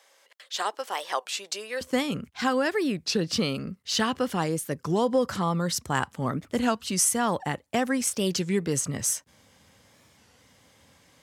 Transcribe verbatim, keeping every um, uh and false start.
Shopify helps you do your thing, however you cha-ching. Shopify is the global commerce platform that helps you sell at every stage of your business.